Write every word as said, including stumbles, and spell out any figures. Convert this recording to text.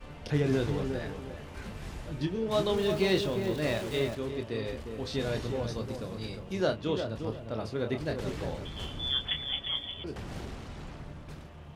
対やりたいと思いますね。自分はノミニケーションのね影響を受けて教えられてものを育ってきたのに、いざ上司になったらそれができないというと